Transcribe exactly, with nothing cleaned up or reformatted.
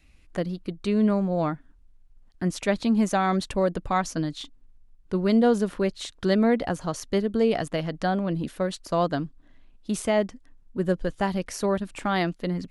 that he could do no more, and stretching his arms toward the parsonage, the windows of which glimmered as hospitably as they had done when he first saw them, he said, with a pathetic sort of triumph in his